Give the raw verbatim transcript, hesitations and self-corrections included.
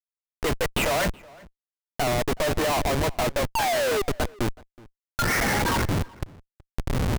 keep it short uh, because we are almost out of time.